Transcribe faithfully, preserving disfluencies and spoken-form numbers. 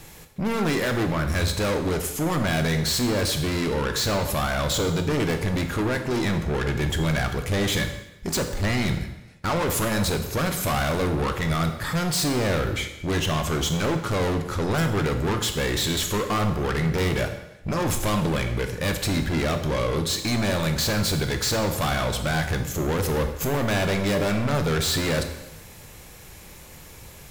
Nearly everyone has dealt with formatting C S V or Excel files so the data can be correctly imported into an application. It's a pain. Our friends at Flatfile are working on Concierge, which offers no-code collaborative workspaces for onboarding data. No fumbling with F T P uploads, emailing sensitive Excel files back and forth, or formatting yet another C S V.